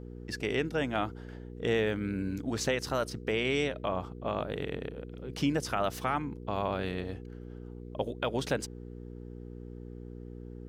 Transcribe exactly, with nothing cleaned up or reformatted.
ændringer. Øhm, U S A træder tilbage, og, og øh, Kina træder frem, og, øh, og Rusland